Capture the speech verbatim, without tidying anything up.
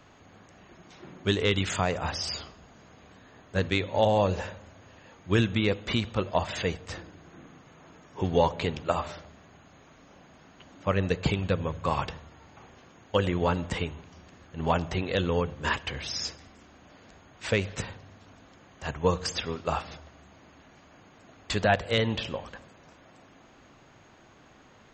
will edify us. That we all will be a people of faith who walk in love. For in the kingdom of God, only one thing and one thing alone matters. Faith that works through love. To that end, Lord,